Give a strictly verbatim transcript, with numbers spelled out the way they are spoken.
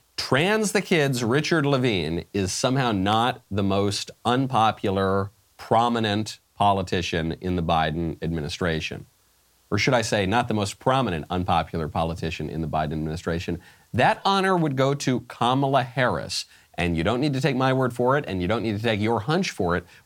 Trans the Kid's Richard Levine is somehow not the most unpopular, prominent politician in the Biden administration. Or should I say, not the most prominent unpopular politician in the Biden administration. That honor would go to Kamala Harris. And you don't need to take my word for it, and you don't need to take your hunch for it.